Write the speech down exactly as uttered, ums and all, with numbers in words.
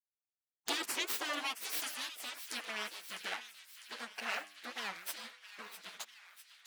Gerçek